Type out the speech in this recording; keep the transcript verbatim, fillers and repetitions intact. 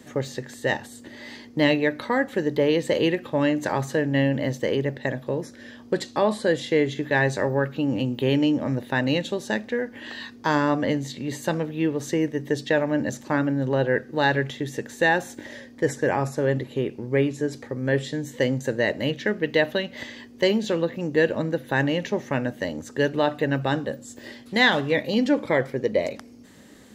for success. Now, your card for the day is the Eight of Coins, also known as the Eight of Pentacles, which also shows you guys are working and gaining on the financial sector. Um, and you, some of you will see that this gentleman is climbing the ladder, ladder to success. This could also indicate raises, promotions, things of that nature. But definitely, things are looking good on the financial front of things. Good luck and abundance. Now, your angel card for the day